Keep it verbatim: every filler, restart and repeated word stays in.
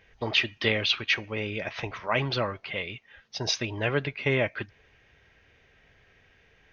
Don't you dare switch away. I think rhymes are okay. Since they never decay, I could